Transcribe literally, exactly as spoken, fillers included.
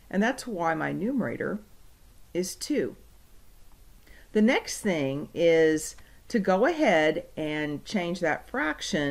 And that's why my numerator is two. The next thing is to go ahead and change that fraction